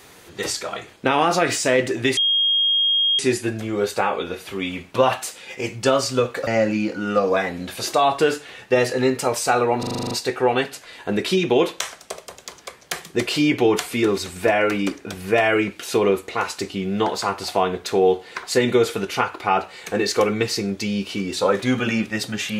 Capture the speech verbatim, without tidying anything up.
this guy. Now, as I said, this is the newest out of the three, but it does look fairly low end. For starters, there's an Intel Celeron sticker on it, and the keyboard, the keyboard feels very, very sort of plasticky, not satisfying at all. Same goes for the trackpad, and it's got a missing D key, so I do believe this machine